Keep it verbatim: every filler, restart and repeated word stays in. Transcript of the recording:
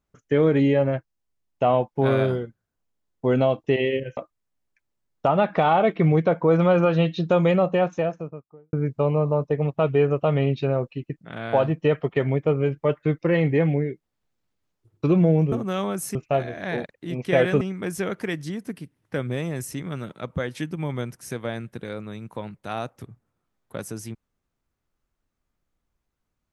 teoria, né? Tal, É, por, por não ter. Tá na cara que muita coisa, mas a gente também não tem acesso a essas coisas, então não, não tem como saber exatamente, né? O que, que é. pode ter, porque muitas vezes pode surpreender muito todo Não, mundo, não, assim, sabe? é, e Um querendo, certo. em- mas eu acredito que também, assim, mano, a partir do momento que você vai entrando em contato com essas